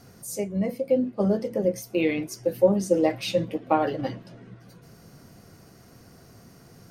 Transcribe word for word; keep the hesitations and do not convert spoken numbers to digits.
Significant political experience before his election to Parliament.